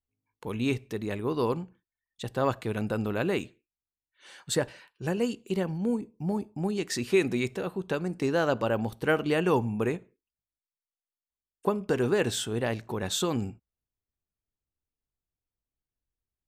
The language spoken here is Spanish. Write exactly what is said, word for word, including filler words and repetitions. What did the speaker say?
poliéster y algodón, ya estabas quebrantando la ley. O sea, la ley era muy, muy, muy exigente y estaba justamente dada para mostrarle al hombre cuán perverso era el corazón